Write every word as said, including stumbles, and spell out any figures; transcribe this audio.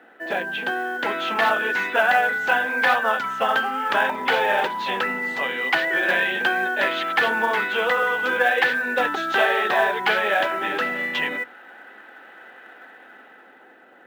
Tek uçmak istersen kanatsan ben göyerçin, soyup yüreğin eşk tomurcuk yüreğinde çiçekler göyermir. Kim